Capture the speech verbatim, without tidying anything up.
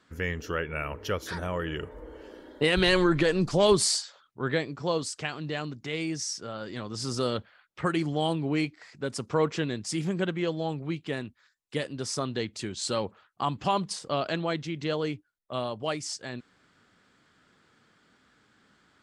veins right now. Justin, how are you? Yeah, man, we're getting close. We're getting close, counting down the days. Uh, you know, this is a pretty long week that's approaching, and it's even going to be a long weekend getting to Sunday too. So I'm pumped. Uh, N Y G Daily, uh, Weiss, and